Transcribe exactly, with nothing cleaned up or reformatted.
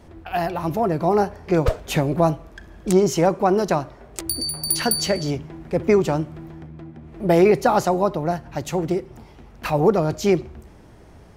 誒南方嚟講咧，叫做長棍。現時嘅棍咧就係七尺二嘅標準，尾嘅揸手嗰度咧係粗啲，頭嗰度就尖。